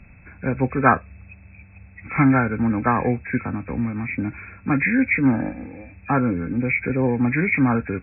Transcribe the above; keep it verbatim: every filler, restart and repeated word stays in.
えー、僕が考えるものが大きいかなと思いますね。まあ、事実もあるんですけど、まあ、事実もあるという